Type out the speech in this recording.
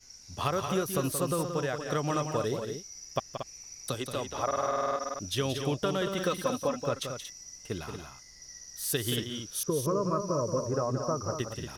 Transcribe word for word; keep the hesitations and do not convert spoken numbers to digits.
ଭାରତୀୟ ସଂସଦ ଉପରେ ଆକ୍ରମଣ ପରେ ସହିତ ଯେଉଁ କୂଟନୈତିକ ସମ୍ପର୍କ ଥିଲା, ସେହି ଷୋହଳ ମାସ ଅବଧିର ଅନ୍ତ ଘଟିଥିଲା।